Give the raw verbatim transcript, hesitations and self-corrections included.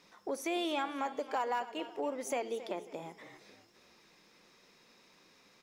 उसे ही हम मध्यकाल की पूर्व शैली कहते हैं।